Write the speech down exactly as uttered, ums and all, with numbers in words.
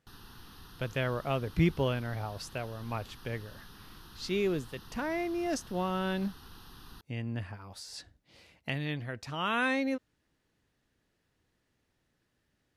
But there were other people in her house that were much bigger. She was the tiniest one in the house. And in her tiny